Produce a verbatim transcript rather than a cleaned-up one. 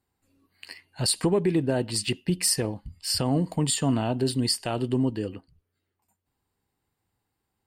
As probabilidades de pixel são condicionadas no estado do modelo.